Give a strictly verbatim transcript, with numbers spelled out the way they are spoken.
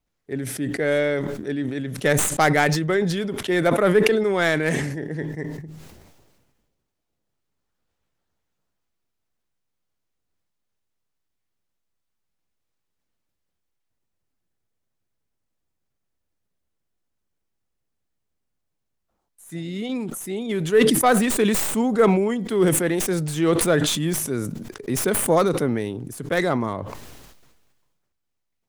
Ele fica. Ele, ele quer se pagar de bandido, porque dá pra ver que ele não é, né? Sim, sim, e o Drake faz isso, ele suga muito referências de outros artistas. Isso é foda também. Isso pega mal.